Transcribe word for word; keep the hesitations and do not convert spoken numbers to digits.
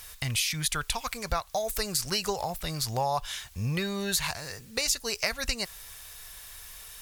and Schuster, talking about all things legal, all things law, news, basically everything